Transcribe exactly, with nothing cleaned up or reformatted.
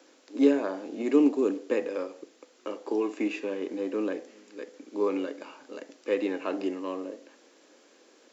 Yeah, you don't go and pet a a goldfish right and you don't like like go and like like pet it and hug it and all right